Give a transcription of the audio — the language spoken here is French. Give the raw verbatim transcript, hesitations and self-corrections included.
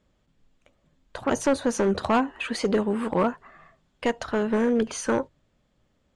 trois cent soixante-trois chaussée de Rouvroy, quatre-vingt mille cent